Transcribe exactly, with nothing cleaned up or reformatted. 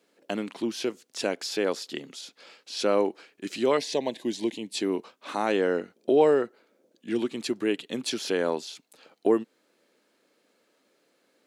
and inclusive tech sales teams. So if you're someone who's looking to hire, or you're looking to break into sales, or